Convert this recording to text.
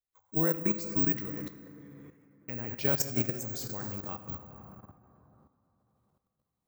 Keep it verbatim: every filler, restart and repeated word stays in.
or at least belligerent, and I just needed some smartening up.